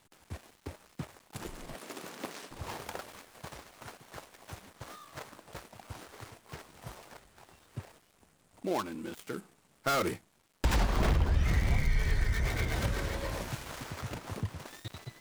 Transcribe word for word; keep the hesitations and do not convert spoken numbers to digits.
Morning, mister. Howdy.